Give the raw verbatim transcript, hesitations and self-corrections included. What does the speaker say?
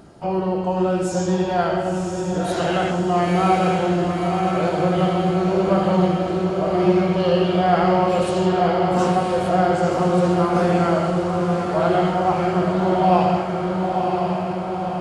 قولوا قولا سديدا يصلح لكم أعمالكم ويغفر لكم ذنوبكم ومن يطع الله ورسوله فقد فاز فوزا عظيما. واعلموا رحمكم الله